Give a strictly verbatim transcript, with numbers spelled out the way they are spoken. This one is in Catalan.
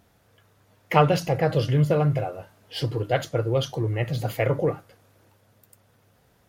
Cal destacar dos llums de l'entrada, suportats per dues columnetes de ferro colat.